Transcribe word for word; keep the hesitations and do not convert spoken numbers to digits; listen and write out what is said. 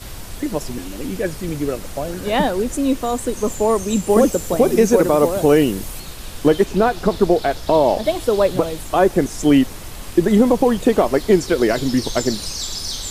We fall asleep in a minute. You guys have seen me do it on the plane. Yeah, we've seen you fall asleep before we board what, the plane. What is it about a plane? Like, it's not comfortable at all. I think it's the white noise. I can sleep even before you take off. Like instantly, I can be. I can.